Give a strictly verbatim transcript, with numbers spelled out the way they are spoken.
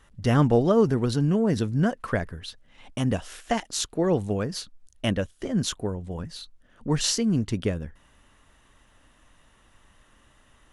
Down below there was a noise of nutcrackers, and a fat squirrel voice and a thin squirrel voice were singing together.